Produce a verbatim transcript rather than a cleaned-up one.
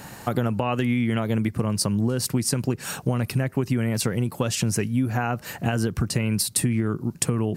Not going to bother you. You're not going to be put on some list. We simply want to connect with you and answer any questions that you have as it pertains to your total